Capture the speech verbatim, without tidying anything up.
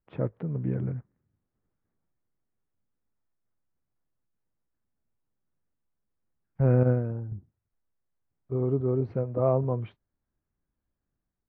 Çarptın mı bir yerlere? He, doğru doğru sen daha almamıştın.